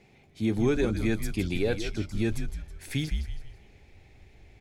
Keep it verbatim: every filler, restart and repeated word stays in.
Hier wurde und wird gelehrt, studiert, viel